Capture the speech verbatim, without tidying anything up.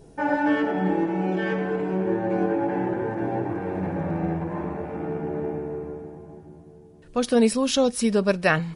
Poštovani slušalci, dobar dan.